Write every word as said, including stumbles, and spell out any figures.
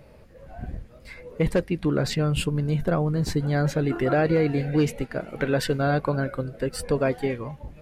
Esta titulación suministra una enseñanza literaria y lingüística relacionada con el contexto gallego.